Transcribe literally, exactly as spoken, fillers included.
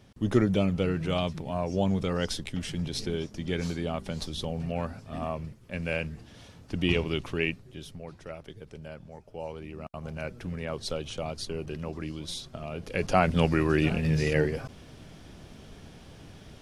We could have done a better job, uh, one with our execution, just to, to get into the offensive zone more, um, and then to be able to create just more traffic at the net, more quality around the net. Too many outside shots there that nobody was, uh, at times nobody were even in the area.